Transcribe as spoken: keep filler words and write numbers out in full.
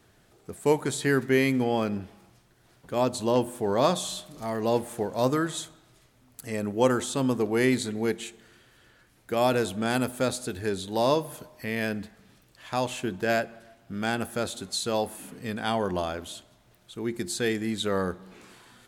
The focus here being on God's love for us, our love for others, and what are some of the ways in which God has manifested his love, and how should that manifest itself in our lives. So we could say these are